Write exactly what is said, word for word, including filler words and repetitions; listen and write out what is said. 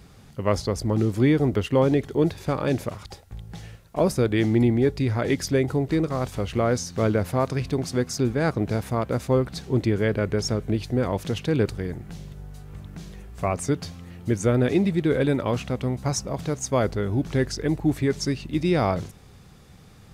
was das Manövrieren beschleunigt und vereinfacht. Außerdem minimiert die H X-Lenkung den Radverschleiß, weil der Fahrtrichtungswechsel während der Fahrt erfolgt und die Räder deshalb nicht mehr auf der Stelle drehen. Fazit: Mit seiner individuellen Ausstattung passt auch der zweite Hubtex M Q vierzig ideal.